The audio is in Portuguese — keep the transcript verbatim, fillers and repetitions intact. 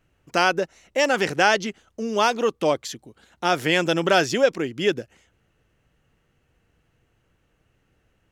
é, na verdade, um agrotóxico. A venda no Brasil é proibida,